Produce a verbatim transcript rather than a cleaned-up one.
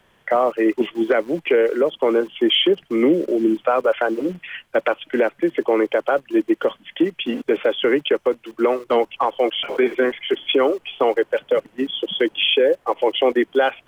Et je vous avoue que lorsqu'on a ces chiffres, nous, au ministère de la Famille, la particularité, c'est qu'on est capable de les décortiquer puis de s'assurer qu'il n'y a pas de doublons. Donc, en fonction des inscriptions qui sont répertoriées sur ce guichet, en fonction des places